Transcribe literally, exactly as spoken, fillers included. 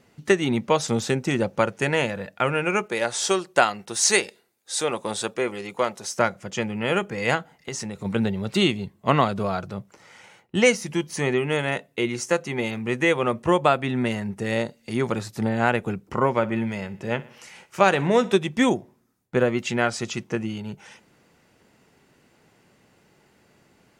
I cittadini possono sentire di appartenere all'Unione Europea soltanto se sono consapevoli di quanto sta facendo l'Unione Europea e se ne comprendono i motivi, o no Edoardo? Le istituzioni dell'Unione e gli Stati membri devono probabilmente, e io vorrei sottolineare quel probabilmente, fare molto di più per avvicinarsi ai cittadini.